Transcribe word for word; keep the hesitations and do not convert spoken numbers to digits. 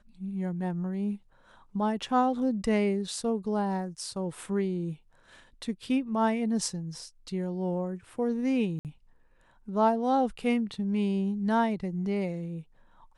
your memory, my childhood days so glad, so free, to keep my innocence, dear Lord, for Thee. Thy love came to me night and day,